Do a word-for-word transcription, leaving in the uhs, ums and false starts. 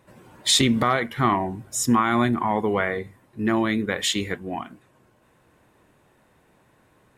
She biked home, smiling all the way, knowing that she had won.